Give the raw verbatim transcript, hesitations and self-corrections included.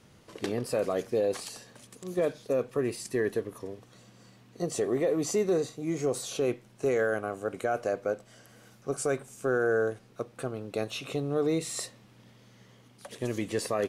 the inside like this, we've got a pretty stereotypical insert. We got we see the usual shape there, and I've already got that, but looks like for upcoming Genshiken release, it's going to be just like